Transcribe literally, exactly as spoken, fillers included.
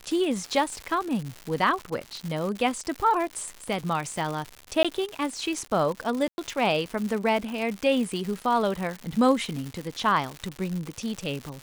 Tea is just coming, without which no guest departs," said Marcella, taking as she spoke a little tray from the red-haired Daisy who followed her, and motioning to the child to bring the tea table.